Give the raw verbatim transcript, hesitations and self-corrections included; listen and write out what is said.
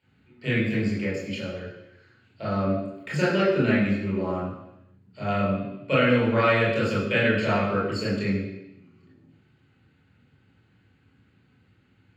pitting things against each other. Um, because I like the nineties Mulan, um, but I know Raya does a better job representing